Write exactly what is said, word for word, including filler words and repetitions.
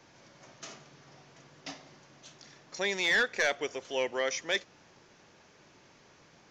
Clean the air cap with the flow brush. Make